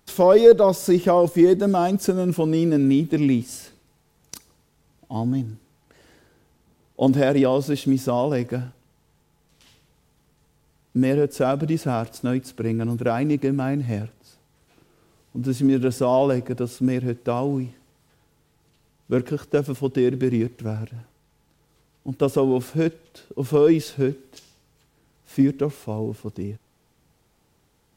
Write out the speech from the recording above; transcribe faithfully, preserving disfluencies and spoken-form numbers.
Feuer, das sich auf jedem einzelnen von ihnen niederließ. Amen. Und Herr, ja, es ist mein Anliegen, mir heute selber dein Herz neu zu bringen und reinige mein Herz. Und es ist mir das Anliegen, dass wir heute alle wirklich von dir berührt werden. Und dass auch auf, heute, auf uns heute Feuer fallen von dir.